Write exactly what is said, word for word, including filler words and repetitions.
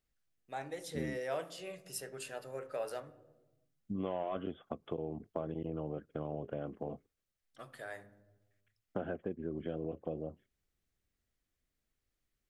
Ma Mm. invece oggi ti sei cucinato qualcosa? No, oggi ho fatto un panino perché non avevo tempo. Ok. Eh, te ti sei cucinato qualcosa?